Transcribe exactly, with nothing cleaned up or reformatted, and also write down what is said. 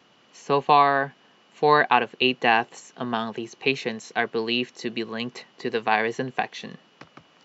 So far, four out of eight deaths among these patients are believed to be linked to the virus infection.